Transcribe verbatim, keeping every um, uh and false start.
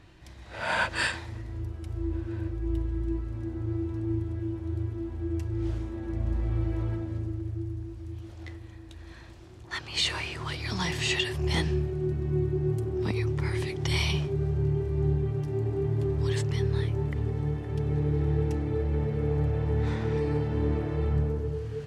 Let me show you what your life should have been. What your perfect day would have been like.